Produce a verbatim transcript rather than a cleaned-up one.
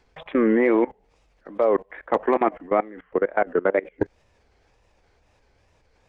new about a couple of months ago, I mean, for the agriculture.